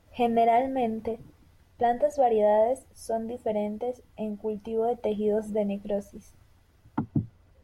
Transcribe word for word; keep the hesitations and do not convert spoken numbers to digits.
Generalmente, plantas variedades son diferentes en cultivo de tejidos de necrosis.